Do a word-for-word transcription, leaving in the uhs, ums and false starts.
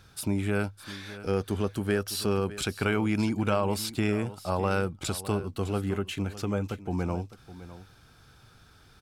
že tuhletu věc překrajou jiné události, ale přesto tohle výročí nechceme jen tak pominout.